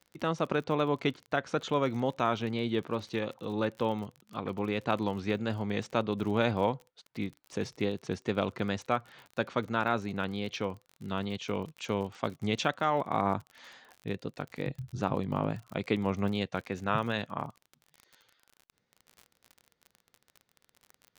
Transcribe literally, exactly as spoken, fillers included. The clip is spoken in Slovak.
Pýtam sa preto, lebo keď tak sa človek motá, že nejde proste letom alebo lietadlom z jedného miesta do druhého, cez tie, cez tie veľké mesta, tak fakt narazí na niečo, na niečo, čo fakt nečakal a je to také zaujímavé. Aj keď možno nie je také známe a